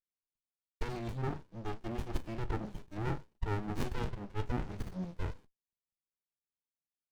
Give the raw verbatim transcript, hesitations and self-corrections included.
Asimismo, define su estilo compositivo como música de concreto instrumental.